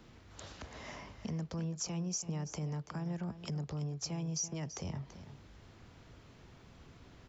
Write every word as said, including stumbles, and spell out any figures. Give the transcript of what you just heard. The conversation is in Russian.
Инопланетяне, снятые на камеру. Инопланетяне, снятые.